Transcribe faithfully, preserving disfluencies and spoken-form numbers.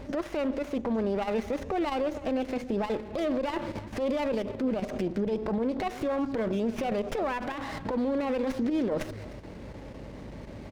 docentes y comunidades escolares en el Festival EBRA, Feria de Lectura, Escritura y Comunicación, provincia de Choapa, comuna de Los Vilos.